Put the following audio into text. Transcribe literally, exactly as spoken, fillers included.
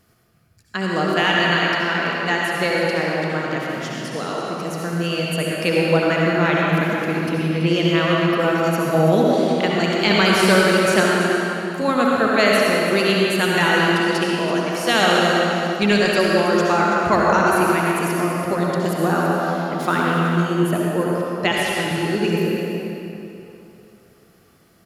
I love that, and I tie, that's very tied to my definition as well, because for me, it's like, okay, well, what am I providing for the food community, and how are we growing as a whole, and like, am I serving some form of purpose, or bringing some value to the table, and if so, then, you know, that's a large part, obviously finances are important as well, and finding means that work best for you, because